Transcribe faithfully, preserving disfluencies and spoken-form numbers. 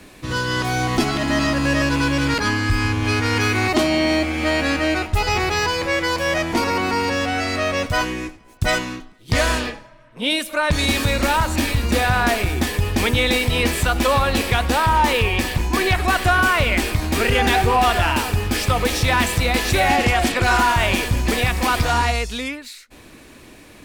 Неисправимый разгильдяй, мне лениться только дай. Мне хватает время года, чтобы счастье через край. Мне хватает лишь